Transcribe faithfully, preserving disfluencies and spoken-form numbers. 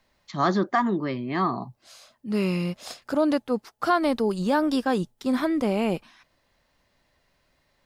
좋아졌다는 거예요. 네. 그런데 또 북한에도 이항기가 있긴 한데